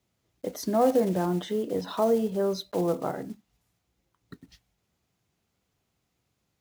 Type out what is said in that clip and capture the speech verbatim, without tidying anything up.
Its northern boundary is Holly Hills Boulevard.